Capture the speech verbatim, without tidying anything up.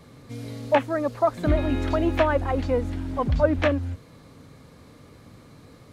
offering approximately twenty-five acres of open